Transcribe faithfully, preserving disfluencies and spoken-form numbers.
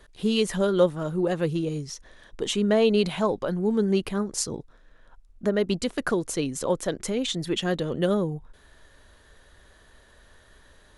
He is her lover, whoever he is, but she may need help and womanly counsel. There may be difficulties or temptations which I don't know.